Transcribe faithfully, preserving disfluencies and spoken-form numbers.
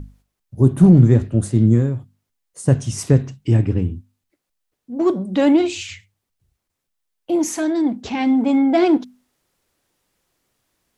Retourne vers ton Seigneur, satisfaite et agréée. Bu dönüş insanın kendinden